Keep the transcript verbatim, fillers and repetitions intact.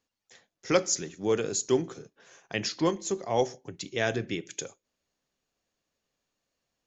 Plötzlich wurde es dunkel, ein Sturm zog auf und die Erde bebte.